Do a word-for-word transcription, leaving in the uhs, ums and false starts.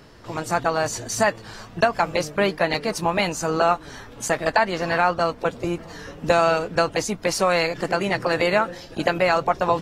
Començat a les set del capvespre i que en aquests moments la secretària general del partit de, del P S I P P S O E, Catalina Cledera, i també el portaveu